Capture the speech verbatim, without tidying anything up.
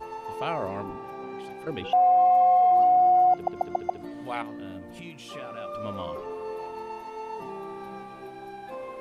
The firearm, actually, Furby. Wow. Um, huge shout out to my mom.